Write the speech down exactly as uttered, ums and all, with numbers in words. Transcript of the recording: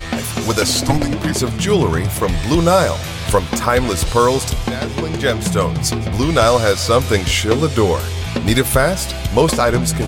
with a stunning piece of jewelry from Blue Nile. From timeless pearls to dazzling gemstones, Blue Nile has something she'll adore. Need it fast? Most items can